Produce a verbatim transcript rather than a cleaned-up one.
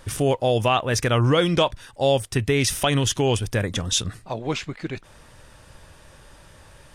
Before all that, let's get a roundup of today's final scores with Derek Johnson. I wish we could have